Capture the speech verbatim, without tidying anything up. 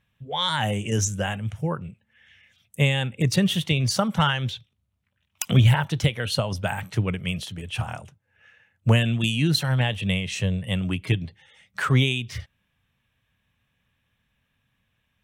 Why is that important? And it's interesting. Sometimes we have to take ourselves back to what it means to be a child. When we used our imagination and we could create